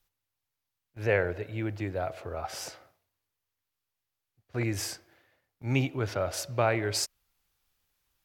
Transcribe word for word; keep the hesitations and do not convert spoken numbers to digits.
there, that you would do that for us. Please meet with us by your